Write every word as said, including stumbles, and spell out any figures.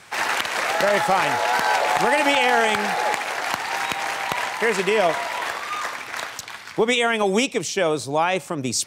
Very fine. We're going to be airing... Here's the deal. We'll be airing a week of shows live from the